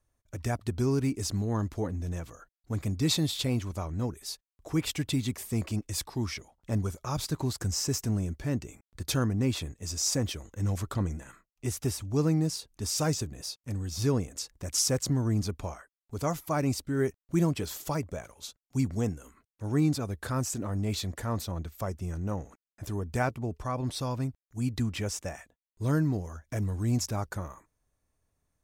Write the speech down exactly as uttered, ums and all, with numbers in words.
Adaptability is more important than ever. When conditions change without notice, quick strategic thinking is crucial. And with obstacles consistently impending, determination is essential in overcoming them. It's this willingness, decisiveness, and resilience that sets Marines apart. With our fighting spirit, we don't just fight battles, we win them. Marines are the constant our nation counts on to fight the unknown. And through adaptable problem solving, we do just that. Learn more at marines dot com.